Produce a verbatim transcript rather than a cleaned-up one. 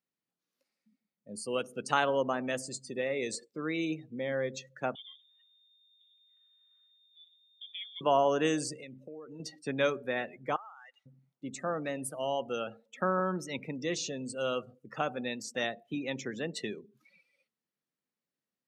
And so that's the title of my message today is Three Marriage Couples. First of all, it is important to note that God determines all the terms and conditions of the covenants that he enters into.